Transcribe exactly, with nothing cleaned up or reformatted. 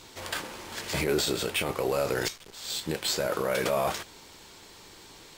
Here, this is a chunk of leather. Snips that right off.